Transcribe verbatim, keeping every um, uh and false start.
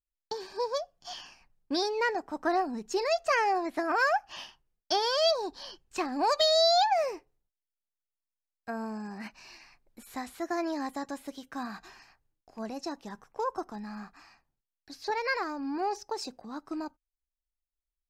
みんなの心を打ち抜いちゃうぞ。えい、チャオビーム。うーん、さすがにあざとすぎか。これじゃ逆効果かな。それならもう少し小悪魔っ